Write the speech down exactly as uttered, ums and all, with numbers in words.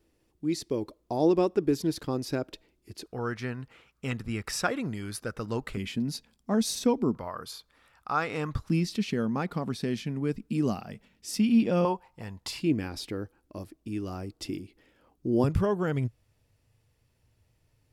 We spoke all about the business concept, its origin, and the exciting news that the locations are sober bars. I am pleased to share my conversation with Eli, C E O and Tea Master of Eli Tea. One programming